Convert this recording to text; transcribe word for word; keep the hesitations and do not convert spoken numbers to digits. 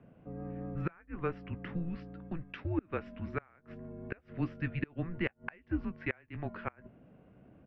Sage, was du tust und tue, was du sagst, das wusste wiederum der alte Sozialdemokrat